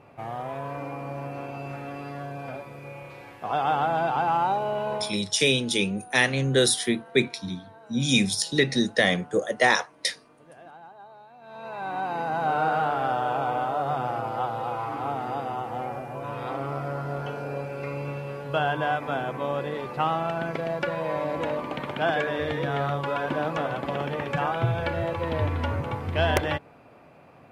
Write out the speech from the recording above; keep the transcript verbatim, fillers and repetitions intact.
Changing an industry quickly leaves little time to adapt.